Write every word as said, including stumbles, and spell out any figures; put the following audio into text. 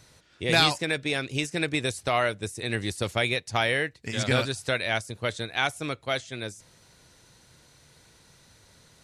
Yeah, now, he's gonna be on. He's gonna be the star of this interview. So if I get tired, he's yeah. gonna just start asking questions. Ask them a question as